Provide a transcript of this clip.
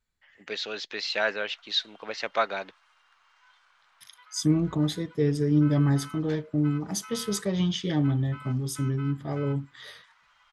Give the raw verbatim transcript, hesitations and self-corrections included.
com pessoas especiais, eu acho que isso nunca vai ser apagado. Sim, com certeza, ainda mais quando é com as pessoas que a gente ama, né? Como você mesmo falou.